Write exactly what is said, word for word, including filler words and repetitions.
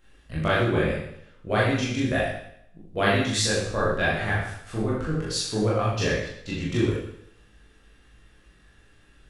And by the way, why did you do that? Why did you set apart that half? For what purpose? For what object did you do it?